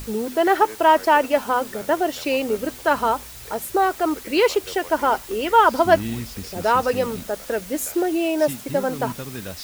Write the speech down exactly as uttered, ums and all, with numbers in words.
नूतनः प्राचार्यः गतवर्षे निवृत्तः अस्माकं प्रियशिक्षकः एव अभवत्। तदा वयं तत्र विस्मयेन स्थितवन्तः।